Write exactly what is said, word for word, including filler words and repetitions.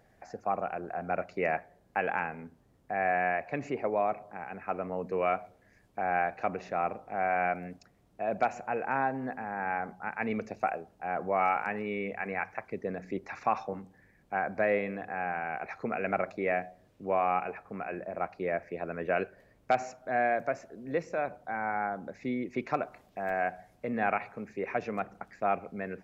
السفارة الأمريكية الآن كان في حوار عن هذا الموضوع قبل شهر، بس الآن أنا متفائل وأنا يعني أعتقد أن في تفاهم بين الحكومة الأمريكية والحكومة العراقية في هذا المجال، بس بس لسه في في قلق إن راح يكون في هجمات أكثر من